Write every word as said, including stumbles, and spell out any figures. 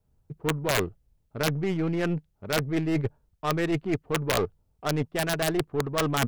football, rugby union, rugby league, अमेरिकी football अनि क्यानाडाली फुटबलमा